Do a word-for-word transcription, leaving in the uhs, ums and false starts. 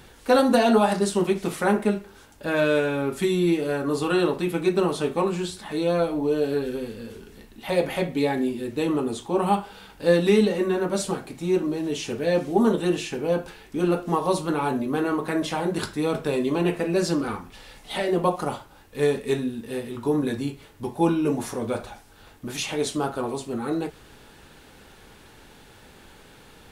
الكلام ده قاله واحد اسمه فيكتور فرانكل في نظريه لطيفه جدا، هو سايكولوجيست الحقيقه، والحقيقه بحب يعني دايما اذكرها. ليه؟ لان انا بسمع كتير من الشباب ومن غير الشباب يقول لك ما غصب عني، ما انا ما كانش عندي اختيار تاني، ما انا كان لازم اعمل. الحقيقه انا بكره الجمله دي بكل مفرداتها. مفيش حاجه اسمها كان غصب عنك.